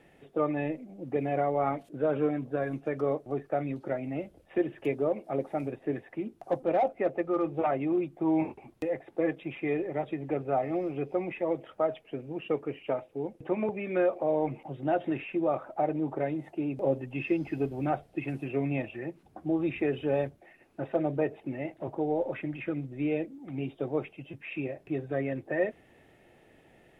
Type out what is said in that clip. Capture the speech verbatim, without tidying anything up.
ze strony generała zarządzającego wojskami Ukrainy, Syrskiego, Aleksander Syrski. Operacja tego rodzaju, i tu eksperci się raczej zgadzają, że to musiało trwać przez dłuższy okres czasu. Tu mówimy o, o znacznych siłach armii ukraińskiej od dziesięciu do dwunastu tysięcy żołnierzy. Mówi się, że na stan obecny około osiemdziesiąt dwie miejscowości czy wsie jest zajęte.